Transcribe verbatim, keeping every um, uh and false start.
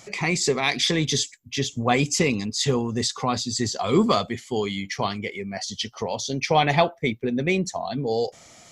a case of actually just just waiting until this crisis is over before you try and get your message across and trying to help people in the meantime? Or